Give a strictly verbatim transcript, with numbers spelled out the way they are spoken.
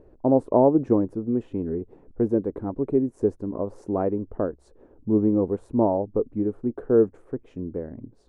Almost all the joints of the machinery present a complicated system of sliding parts, moving over small but beautifully curved friction bearings.